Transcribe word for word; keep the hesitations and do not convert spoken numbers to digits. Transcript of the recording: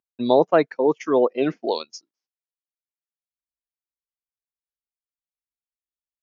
multicultural influences.